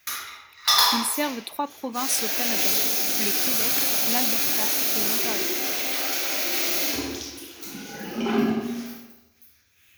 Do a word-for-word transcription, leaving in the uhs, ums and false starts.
Ils servent trois provinces au Canada, le Québec, l'Alberta et l'Ontario.